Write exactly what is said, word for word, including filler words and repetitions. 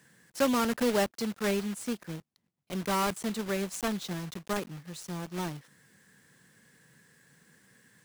So Monica wept and prayed in secret, and God sent a ray of sunshine to brighten her sad life.